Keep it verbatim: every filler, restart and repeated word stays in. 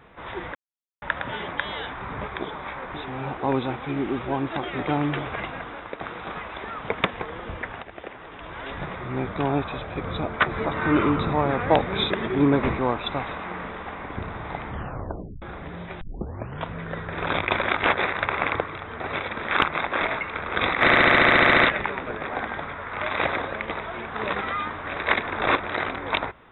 So I was happy with one fucking gun. And the guy just picked up the fucking entire box of Mega Drive stuff.